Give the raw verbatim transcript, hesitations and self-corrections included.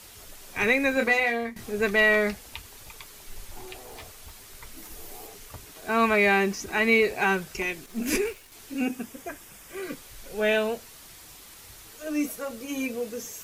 I think there's a bear. There's a bear. Oh my god. I need... Okay. Well... At least I'll be able to...